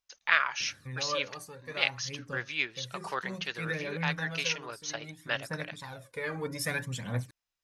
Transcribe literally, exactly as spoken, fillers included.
Ash اللي هو received أصلًا كده على mixed الحيطة، reviews كان في according خطوط to the كده review يقولوا إن ده مثلًا aggregation website سنة مش Metacritic. عارف كام، ودي سنة مش عارف